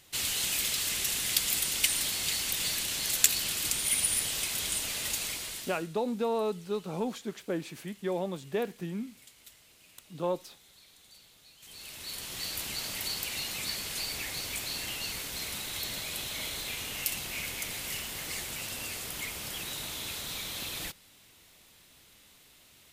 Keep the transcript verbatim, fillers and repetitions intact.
Ja, dan dat, dat hoofdstuk specifiek, Johannes dertien, dat